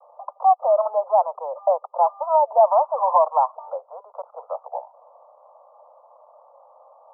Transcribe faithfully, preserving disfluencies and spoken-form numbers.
Така термо льодяники. Екстра сила для вашого горла. Не є лікарським засобом.